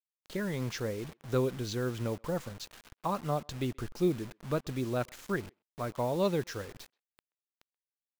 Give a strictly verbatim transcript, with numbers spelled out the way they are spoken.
Carrying trade, though it deserves no preference, ought not to be precluded, but to be left free, like all other trades.